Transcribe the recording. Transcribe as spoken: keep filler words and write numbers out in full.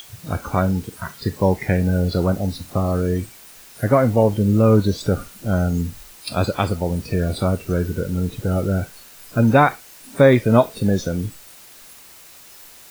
I climbed active volcanoes, I went on safari. I got involved in loads of stuff um, as, as a volunteer, so I had to raise a bit of money to go out there. And that faith and optimism